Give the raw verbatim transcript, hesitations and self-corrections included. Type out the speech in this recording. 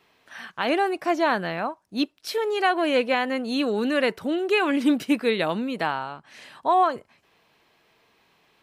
아이러닉하지 않아요? 입춘이라고 얘기하는 이 오늘의 동계올림픽을 엽니다. 어,